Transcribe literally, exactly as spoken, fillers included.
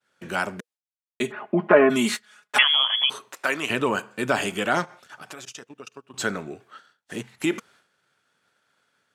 Gargani, utajených tajných headov Eda Hegera a teraz ešte túto štvrtú cenovú. Keď